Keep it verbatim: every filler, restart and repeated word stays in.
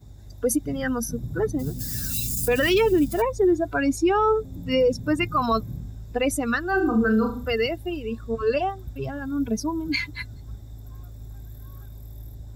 pues sí teníamos su clase, ¿no? Pero ella literal se desapareció. Después de como tres semanas nos mandó un P D F y dijo, lean y hagan un resumen.